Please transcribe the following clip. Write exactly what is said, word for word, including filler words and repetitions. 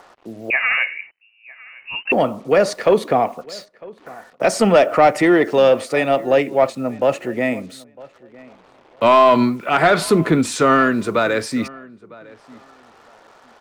On West Coast Conference. That's some of that criteria club staying up late watching them Buster games. Um, I have some concerns about S E C.